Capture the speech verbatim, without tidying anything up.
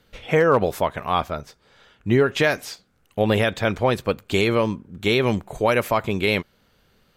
Terrible fucking offense. New York Jets only had ten points, but gave them, gave them quite a fucking game.